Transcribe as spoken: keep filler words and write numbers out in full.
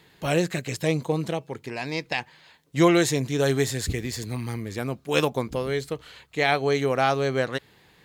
parezca que está en contra, porque la neta, yo lo he sentido, hay veces que dices, no mames, ya no puedo con todo esto, ¿qué hago? He llorado, he berreado.